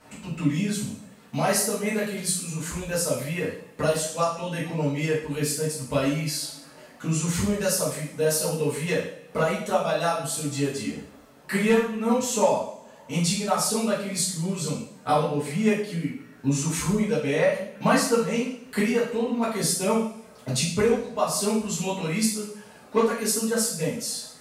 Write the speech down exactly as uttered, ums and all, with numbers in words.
do turismo, mas também daqueles que usufruem dessa via para escoar toda a economia para o restante do país, que usufruem dessa, dessa rodovia para ir trabalhar no seu dia a dia, criando não só indignação daqueles que usam a rodovia, que usufruem da B R, mas também cria toda uma questão de preocupação para os motoristas quanto à questão de acidentes.